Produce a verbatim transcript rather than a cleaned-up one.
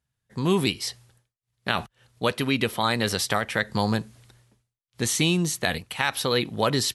movies. Now, what do we define as a Star Trek moment? The scenes that encapsulate what is